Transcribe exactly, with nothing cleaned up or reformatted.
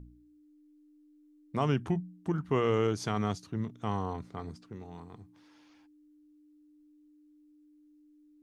Non, mais Pou- Poulpe, euh, c'est un instrument, un, pas un instrument, un-